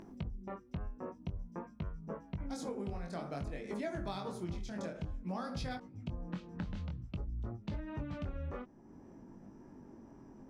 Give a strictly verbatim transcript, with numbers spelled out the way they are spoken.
That's what we want to talk about today. If you have your Bibles, would you turn to Mark chapter...